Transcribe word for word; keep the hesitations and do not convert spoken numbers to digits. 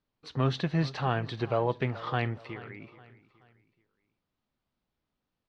devotes most of his time to developing Heim theory.